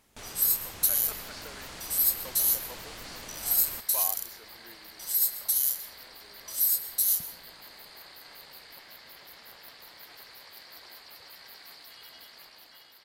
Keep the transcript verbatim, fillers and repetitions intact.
It's not necessarily solve all their problems, but it's a really, really good start.